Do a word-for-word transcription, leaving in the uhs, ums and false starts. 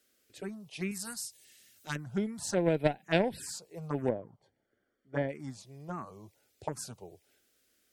between Jesus and whomsoever else in the world, there is no possible